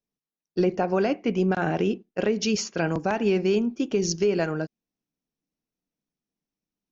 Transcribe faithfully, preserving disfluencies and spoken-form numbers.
Le tavolette di Mari registrano vari eventi che svelano la